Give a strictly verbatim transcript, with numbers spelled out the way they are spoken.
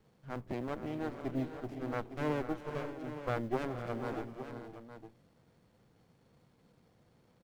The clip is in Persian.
همپیمان این است که بیست خشونت‌ها را بشناسید و انجام خواهد.